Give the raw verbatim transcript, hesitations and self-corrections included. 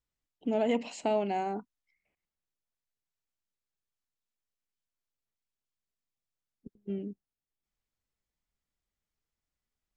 No le haya pasado nada. Mm.